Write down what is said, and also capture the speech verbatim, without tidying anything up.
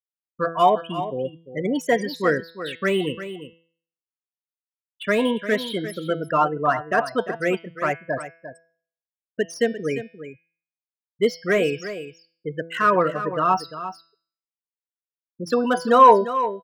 for all people. And then he says this word, training. Training Christians to live a godly life. That's what the grace of Christ does. Put simply, this grace is the power of the gospel. And so we must know